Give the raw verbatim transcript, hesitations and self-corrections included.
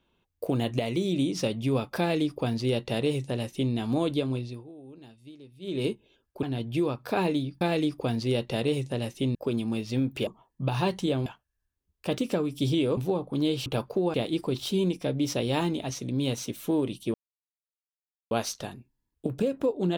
kuna dalili za jua kali kuanzia tarehe thelathini na moja mwezi huu, na vile vile kuna jua kali kali kuanzia tarehe thelathini kwenye mwezi mpya. Bahati ya katika wiki hiyo mvua kunyesha itakuwa iko chini kabisa, yani asilimia sifuri kiwastani. Upepo una